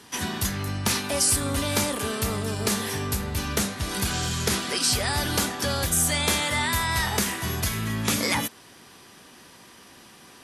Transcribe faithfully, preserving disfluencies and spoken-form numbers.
És un error, deixar-ho tot ser